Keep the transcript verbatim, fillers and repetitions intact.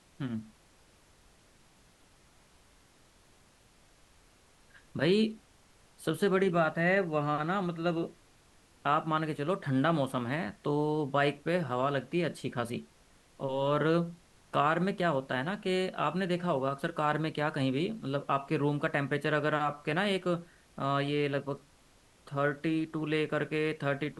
हम्म। भाई सबसे बड़ी बात है वहाँ ना, मतलब आप मान के चलो ठंडा मौसम है तो बाइक पे हवा लगती है अच्छी खासी। और कार में क्या होता है ना कि आपने देखा होगा अक्सर कार में क्या कहीं भी, मतलब आपके रूम का टेम्परेचर अगर आपके ना एक अ, ये लगभग थर्टी टू ले करके थर्टी